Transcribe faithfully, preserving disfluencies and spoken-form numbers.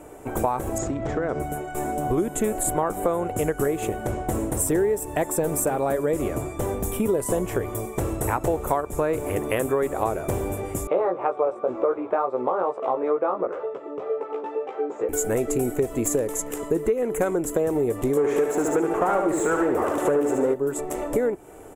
Cloth seat trim, Bluetooth smartphone integration, Sirius X M satellite radio, keyless entry, Apple CarPlay and Android Auto, and has less than thirty thousand miles on the odometer. Since nineteen fifty-six, the Dan Cummins family of dealerships has been proudly serving our friends and neighbors here in